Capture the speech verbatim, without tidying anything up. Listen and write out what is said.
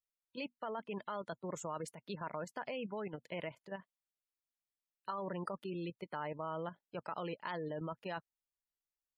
Lippalakin alta tursuavista kiharoista ei voinut erehtyä. Aurinko killitti taivaalla, joka oli ällömakea.